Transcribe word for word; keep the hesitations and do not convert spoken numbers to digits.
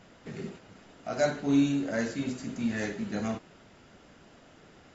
अगर कोई ऐसी स्थिति है कि जहां